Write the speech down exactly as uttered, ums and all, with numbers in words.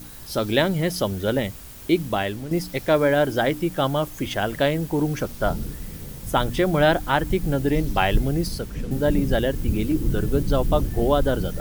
सगल्यांक हें समजलें, एक बायलमनीस एका वेळार जायतीं कामां फिशालकायेन करूंक शकता. सांगचें म्हळ्यार आर्थीक नदरेन बायलमनीस सक्षम जाली जाल्यार तिगेली उदरगत जावपाक भोव आदार जाता.